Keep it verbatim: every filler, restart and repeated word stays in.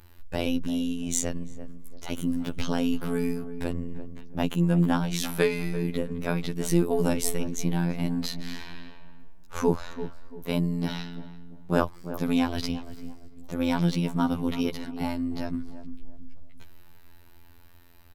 babies and taking them to playgroup and making them nice food and going to the zoo, all those things, you know, and whew, then, well, the reality, the reality of motherhood hit, and um,